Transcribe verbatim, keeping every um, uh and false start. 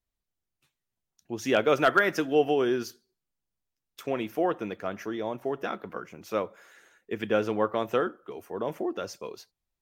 we'll see how it goes. Now, granted, Louisville is twenty-fourth in the country on fourth down conversion. So if it doesn't work on third, go for it on fourth, I suppose.